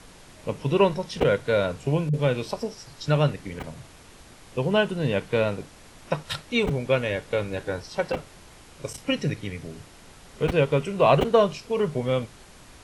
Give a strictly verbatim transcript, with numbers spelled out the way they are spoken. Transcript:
그러니까 부드러운 터치로 약간 좁은 공간에도 싹싹 지나가는 느낌이잖아. 호날두는 약간 딱 탁 띄운 공간에 약간 약간 살짝 스프린트 느낌이고. 그래서 약간 좀 더 아름다운 축구를 보면